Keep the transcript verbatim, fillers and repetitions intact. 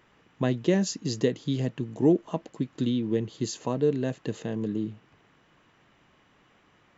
My guess is that he had to grow up quickly when his father left the family